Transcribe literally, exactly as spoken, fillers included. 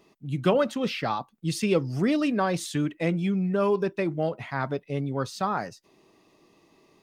you go into a shop, you see a really nice suit, and you know that they won't have it in your size.